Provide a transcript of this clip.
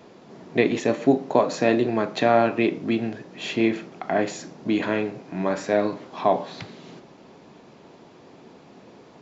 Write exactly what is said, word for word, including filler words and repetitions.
There IS A Food Court Selling Matcha Red Bean Shaved Ice behind Marcel's House